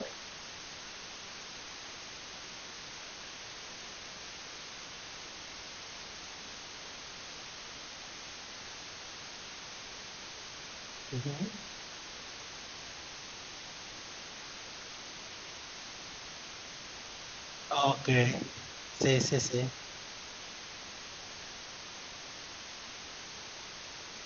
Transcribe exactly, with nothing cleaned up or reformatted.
Uh-huh. Ok, sí, sí, sí.